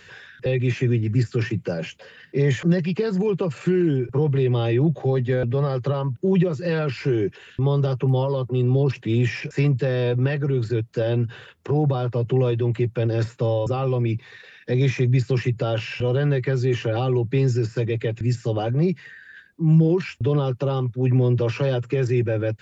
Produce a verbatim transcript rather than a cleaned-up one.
egészségügyi biztosítást. És nekik ez volt a fő problémájuk, hogy Donald Trump úgy az első mandátuma alatt, mint most is, szinte megrögzötten próbálta tulajdonképpen ezt az állami egészségbiztosításra rendelkezésre álló pénzösszegeket visszavágni. Most Donald Trump úgymond a saját kezébe vett